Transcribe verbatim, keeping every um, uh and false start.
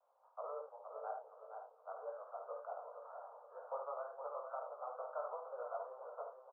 Hablo de funcionarios, también los altos cargos. Después de los cargos, altos cargos, pero también los altos